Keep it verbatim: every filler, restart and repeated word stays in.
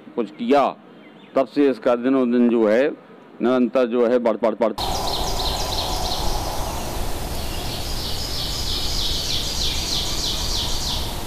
कुछ किया, तब से इसका दिनों दिन जो है निरंतर जो है बढ़ बढ़ बढ़